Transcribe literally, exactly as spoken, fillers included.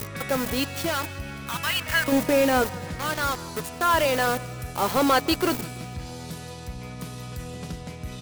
तं वीक्ष्य अवैधरूपेण विस्तारेण अहम् अतिक्रुद्ध